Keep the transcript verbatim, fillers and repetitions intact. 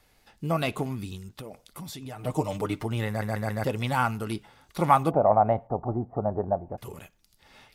Non è convinto, consigliando a Colombo di punire i terminandoli, trovando però la netta opposizione del navigatore,